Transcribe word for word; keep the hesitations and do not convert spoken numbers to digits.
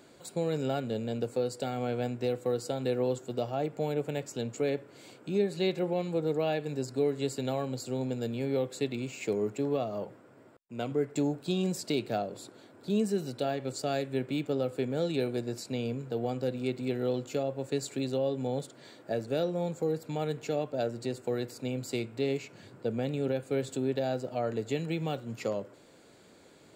Once more in London, and the first time I went there for a Sunday roast was the high point of an excellent trip. Years later, one would arrive in this gorgeous, enormous room in the New York City, sure to wow. Number two. Keens Steakhouse. Keens is the type of site where people are familiar with its name. The one hundred thirty-eight-year-old chop of history is almost as well known for its mutton chop as it is for its namesake dish. The menu refers to it as our legendary mutton chop.